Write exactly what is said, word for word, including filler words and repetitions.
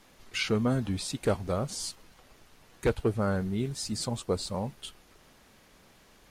Chemin du Sicardas, quatre-vingt-un mille six cent soixante